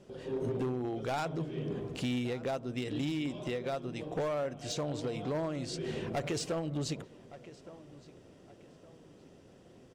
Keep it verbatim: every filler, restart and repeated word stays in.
do gado, que é gado de elite, é gado de corte, são os leilões, a questão dos